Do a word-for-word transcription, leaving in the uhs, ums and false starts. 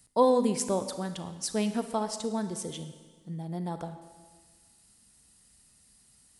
All these thoughts went on, swaying her fast to one decision, and then another.